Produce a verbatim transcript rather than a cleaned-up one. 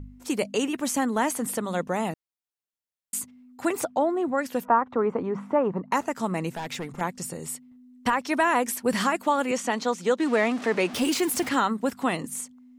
fifty to eighty percent less than similar brands. Quince only works with factories that use safe and ethical manufacturing practices. Pack your bags with high-quality essentials you'll be wearing for vacations to come with Quince.